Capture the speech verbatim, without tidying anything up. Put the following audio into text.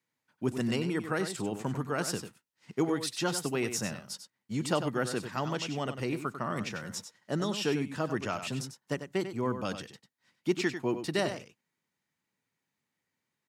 with the Name Your Price tool from Progressive. It works just the way it sounds. You tell Progressive how much you want to pay for car insurance, and they'll show you coverage options that fit your budget. Get your quote today